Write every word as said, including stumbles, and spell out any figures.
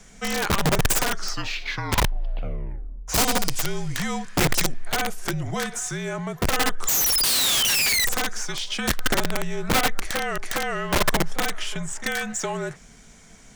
Yeah, I'm a Texas chick. Who do you think you effing with? See, I'm a third Texas chick. I know you like hair, hair, my complexion, skin's on it.